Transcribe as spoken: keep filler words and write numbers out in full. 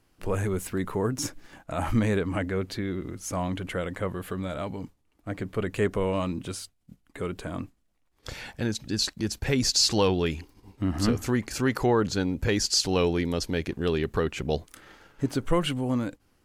play with three chords. I uh, made it my go-to song to try to cover from that album. I could put a capo on and just go to town. And it's it's it's paced slowly. Mm-hmm. So three three chords and paced slowly must make it really approachable. It's approachable, and it,